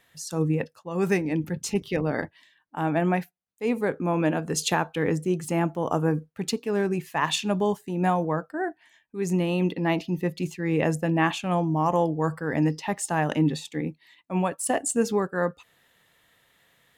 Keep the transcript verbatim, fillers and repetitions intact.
Soviet clothing in particular. Um, and my favorite moment of this chapter is the example of a particularly fashionable female worker who was named in nineteen fifty-three as the national model worker in the textile industry. And what sets this worker apart